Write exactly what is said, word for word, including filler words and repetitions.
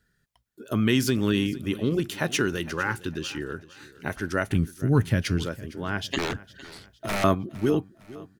amazingly, the only catcher they drafted this year, after drafting four catchers, I think, last year, um, Will